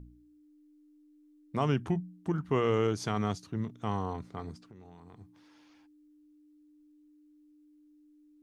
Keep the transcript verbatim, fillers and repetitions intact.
Non, mais pou- poulpe, euh, c'est un instrument, un, pas un instrument,